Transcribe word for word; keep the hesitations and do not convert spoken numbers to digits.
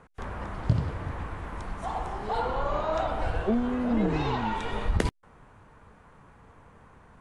Ooh.